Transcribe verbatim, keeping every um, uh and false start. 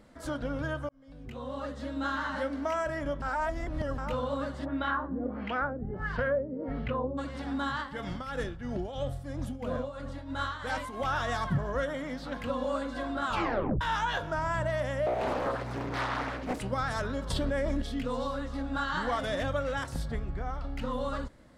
to deliver me. Lord, you're mighty. You're mighty to I am here. Lord, you're mighty. You're mighty to save. Lord, you're mighty. You're mighty to do all things well. Lord, you're mighty. That's why I praise you. Lord, you're mighty. I'm mighty. That's why I lift your name, Jesus. Lord, you're mighty. You are the everlasting God. Lord.